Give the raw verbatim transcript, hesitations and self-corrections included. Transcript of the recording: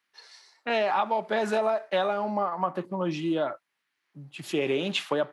É, a Valpes, ela, ela é uma, uma tecnologia diferente, foi a